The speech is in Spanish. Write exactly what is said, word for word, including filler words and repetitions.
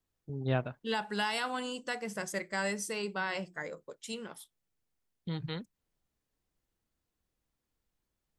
Ya está. La playa bonita que está cerca de Ceiba es Cayos Cochinos. Ujú.